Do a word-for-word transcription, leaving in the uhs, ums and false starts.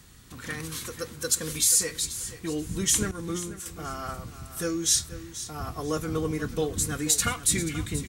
Okay, th th that's going to be six. You'll loosen and remove uh, those uh, eleven millimeter bolts. Now these top two you can